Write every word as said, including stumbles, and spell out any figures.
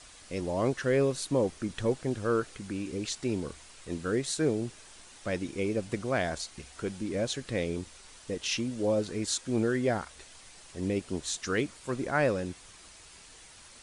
A long trail of smoke betokened her to be a steamer, and very soon, by the aid of the glass, it could be ascertained that she was a schooner yacht, and making straight for the island